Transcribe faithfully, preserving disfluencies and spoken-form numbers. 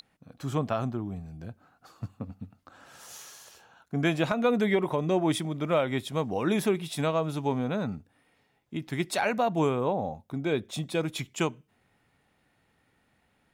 두 손 다 흔들고 있는데. 근데 이제 한강대교를 건너보신 분들은 알겠지만 멀리서 이렇게 지나가면서 보면은 이 되게 짧아 보여요. 근데 진짜로 직접